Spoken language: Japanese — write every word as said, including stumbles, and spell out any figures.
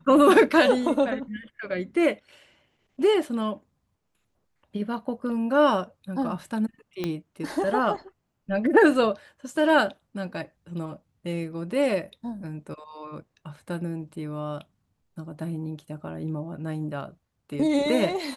その仮、仮の人がいて、で、その、琵琶湖くんが、なんかアうん。フタヌーンティーって言ったら、なんかそう、そしたら、なんかその英語で、うん。うんと、アフタヌーンティーはなんか大人気だから今はないんだって言って、へえ。